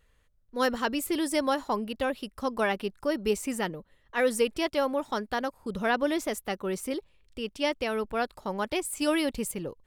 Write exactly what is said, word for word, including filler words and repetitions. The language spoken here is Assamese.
মই ভাবিছিলোঁ যে মই সংগীতৰ শিক্ষকগৰাকীতকৈ বেছি জানো আৰু যেতিয়া তেওঁ মোৰ সন্তানক শুধৰাবলৈ চেষ্টা কৰিছিল তেতিয়া তেওঁৰ ওপৰত খঙতে চিঞৰি উঠিছিলোঁ।